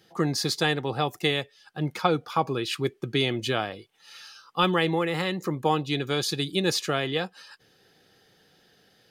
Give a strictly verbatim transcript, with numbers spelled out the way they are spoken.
Cochrane Sustainable Healthcare and co-publish with the B M J. I'm Ray Moynihan from Bond University in Australia.